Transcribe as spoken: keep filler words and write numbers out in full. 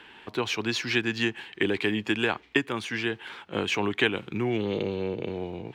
sur des sujets dédiés et la qualité de l'air est un sujet euh, sur lequel nous on, on,